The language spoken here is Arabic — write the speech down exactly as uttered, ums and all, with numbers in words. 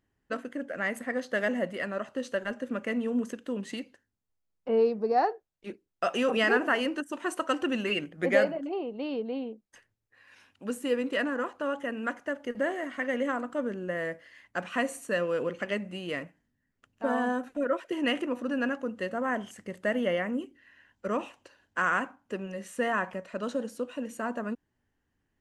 لو فكرة انا عايزة حاجة اشتغلها دي، انا رحت اشتغلت في مكان يوم وسبته ومشيت. ايه بجد؟ ي- آه، يوم طب يعني انا ليه؟ اتعينت الصبح استقلت بالليل ايه ده؟ ايه ده؟ بجد. ليه ليه ليه؟ بصي يا بنتي، انا رحت، هو كان مكتب كده حاجة ليها علاقة بالابحاث والحاجات دي يعني. ف... اه. فروحت هناك، المفروض ان انا كنت تبع السكرتارية يعني. رحت قعدت من الساعة كانت حداشر الصبح للساعة تمانية.